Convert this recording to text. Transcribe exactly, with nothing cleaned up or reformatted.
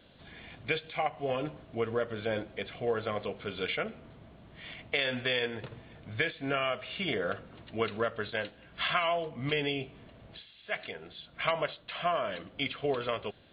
This top one would represent its horizontal position, and then this knob here would represent how many seconds, how much time each horizontal